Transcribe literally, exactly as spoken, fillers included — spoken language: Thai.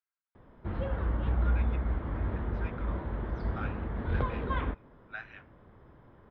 ก็ได้ยินเป็นไส้กรอกไตและแหนม